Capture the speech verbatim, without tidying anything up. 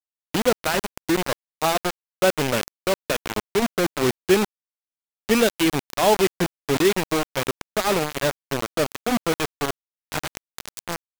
Lieber bleibe ich dem, was ich habe, bleibe in meinem Job, bleibe in dem Umfeld, wo ich bin. Ich bin dann eben traurig, finde die Kollegen doof, meine Bezahlung erst so, das Umfeld ist so.